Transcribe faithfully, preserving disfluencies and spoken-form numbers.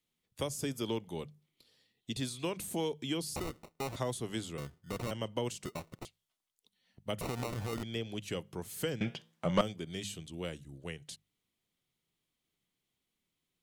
Thus says the Lord God, it is not for your sake, house of Israel, that I am about to act, but for my holy name which you have profaned among the nations where you went.